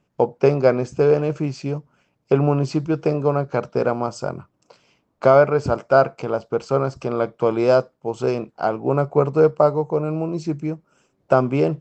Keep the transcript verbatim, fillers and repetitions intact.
obtengan este beneficio, el municipio tenga una cartera más sana. Cabe resaltar que las personas que en la actualidad poseen algún acuerdo de pago con el municipio también